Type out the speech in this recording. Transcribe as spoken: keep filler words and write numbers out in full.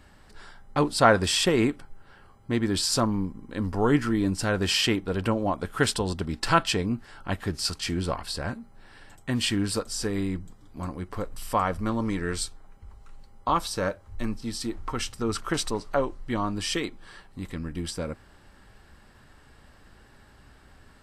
outside of the shape. Maybe there's some embroidery inside of the shape that I don't want the crystals to be touching. I could choose offset and choose, let's say, why don't we put five millimeters offset, and you see it pushed those crystals out beyond the shape. You can reduce that.